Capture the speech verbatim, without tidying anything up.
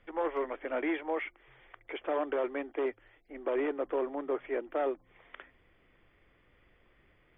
los nacionalismos que estaban realmente invadiendo a todo el mundo occidental.